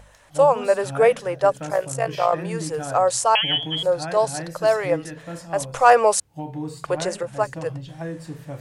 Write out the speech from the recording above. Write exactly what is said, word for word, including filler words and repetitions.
Song that is greatly doth transcend our muses, our sighs, those dulcet clarions, as primal which is reflected.